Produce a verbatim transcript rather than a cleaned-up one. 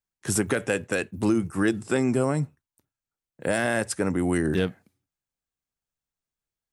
because they've got that that blue grid thing going. Ah, it's going to be weird. Yep.